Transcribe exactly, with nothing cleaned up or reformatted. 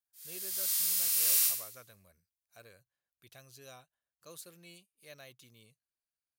नैरोजा स्नि मायथाइयाव हाबा जादोंमोन आरो बिथांजोआ गावसोरनि एन आई टीनि